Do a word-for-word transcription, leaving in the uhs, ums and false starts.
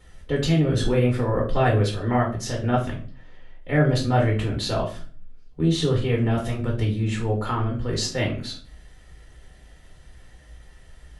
D'Artagnan was waiting for a reply to his remark, but said nothing. Aramis muttered to himself, "We shall hear nothing but the usual commonplace things."